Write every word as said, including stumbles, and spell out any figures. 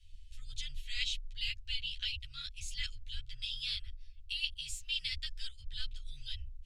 Frozen fresh blackberry आइटमां इसलै उपलब्ध नेईं हैन, एह् इस म्हीनै तक्कर उपलब्ध होङन।